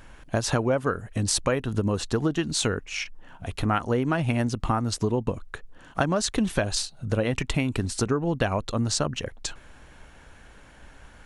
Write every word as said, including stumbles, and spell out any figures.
As, however, in spite of the most diligent search, I cannot lay my hands upon this little book, I must confess that I entertain considerable doubt on the subject.